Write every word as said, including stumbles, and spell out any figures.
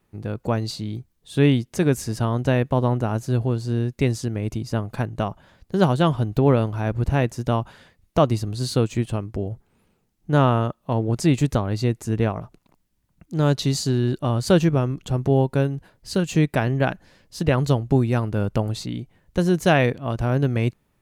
你的关系，所以这个词常常在报章杂志或者是电视媒体上看到，但是好像很多人还不太知道到底什么是社区传播。那呃，我自己去找了一些资料啦。那其实呃，社区传播跟社区感染是两种不一样的东西，但是在呃台湾的媒